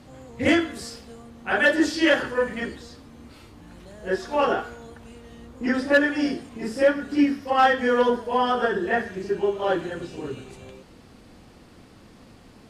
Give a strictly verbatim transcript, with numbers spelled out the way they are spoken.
Hims, I met a sheikh from Hims, a scholar. He was telling me his seventy-five year old father left. He said, Wallahi, you never saw him.